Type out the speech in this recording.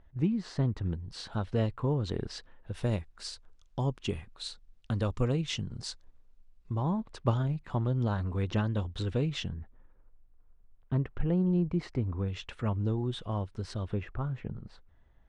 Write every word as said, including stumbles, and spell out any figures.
These sentiments have their causes, effects, objects, and operations, marked by common language and observation, and plainly distinguished from those of the selfish passions.